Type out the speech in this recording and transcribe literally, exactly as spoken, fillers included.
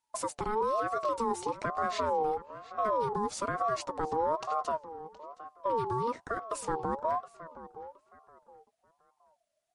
Со стороны я выглядела слегка блаженной, но мне было все равно, что подумают люди. Мне было легко и свободно.